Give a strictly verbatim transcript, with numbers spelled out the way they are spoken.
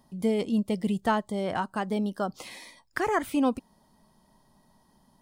de integritate academică. Care ar fi în opinia